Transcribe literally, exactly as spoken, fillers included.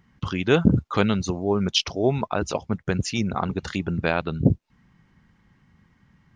Hybride können sowohl mit Strom als auch mit Benzin angetrieben werden.